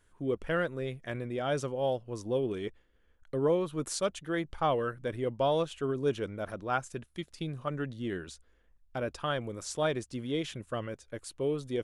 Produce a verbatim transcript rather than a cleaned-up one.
who apparently, and in the eyes of all, was lowly, arose with such great power that he abolished a religion that had lasted fifteen hundred years, at a time when the slightest deviation from it exposed the